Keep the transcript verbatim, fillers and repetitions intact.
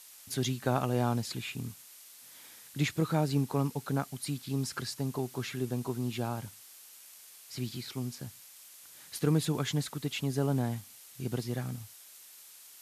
co říká, ale já neslyším. Když procházím kolem okna, ucítím skrz tenkou košili venkovní žár. Svítí slunce. Stromy jsou až neskutečně zelené, je brzy ráno.